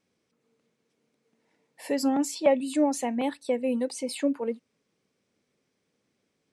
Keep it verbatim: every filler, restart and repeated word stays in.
Faisant ainsi allusion à sa mère qui avait une obsession pour l'éducation.